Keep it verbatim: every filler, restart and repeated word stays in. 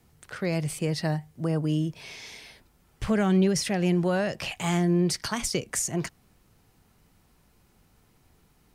create a theatre where we put on new Australian work and classics and